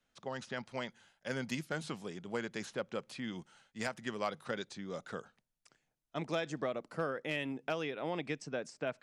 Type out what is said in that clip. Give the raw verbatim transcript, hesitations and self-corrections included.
scoring standpoint. And then defensively, the way that they stepped up too, you have to give a lot of credit to uh, Kerr. I'm glad you brought up Kerr. And Elliot, I want to get to that Steph